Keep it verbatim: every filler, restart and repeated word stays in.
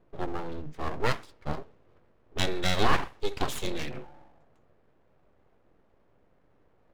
como infobusto, vendedor y cocinero.